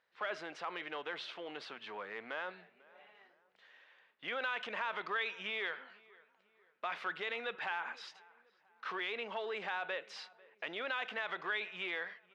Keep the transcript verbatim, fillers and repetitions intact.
presence, how many of you know there's fullness of joy? Amen? Amen. You and I can have a great year by forgetting the past, creating holy habits, and you and I can have a great year